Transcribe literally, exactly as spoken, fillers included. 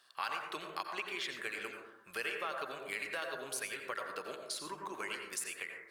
அனைத்தும் அப்ளிகேஷன்களிலும் விரைவாகவும் எளிதாகவும் செயல்பட உதவும் சுருக்கு வழி விசைகள்.